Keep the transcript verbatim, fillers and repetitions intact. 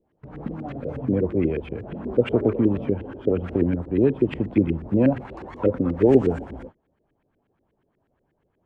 мероприятия. Так что, как видите, сразу три мероприятия, четыре дня, так надолго.